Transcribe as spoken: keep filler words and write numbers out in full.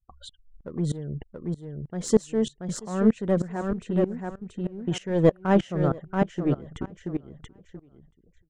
but resumed, but resumed. My sisters, my harm should ever happen to you, happen to you. Be sure that I shall not have contributed to it.